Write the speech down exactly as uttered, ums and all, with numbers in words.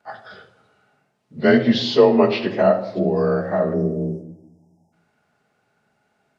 Thank you so much to Kat for having